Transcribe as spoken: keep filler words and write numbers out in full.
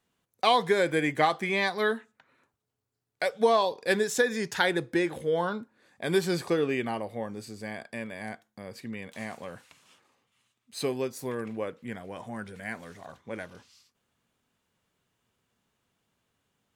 all good that he got the antler. Uh, well, and it says he tied a big horn, and this is clearly not a horn. This is an, an, an uh, excuse me, an antler. So let's learn what, you know, what horns and antlers are. Whatever.